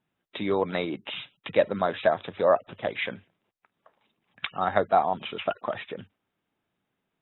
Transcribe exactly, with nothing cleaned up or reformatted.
to your needs to get the most out of your application. I hope that answers that question.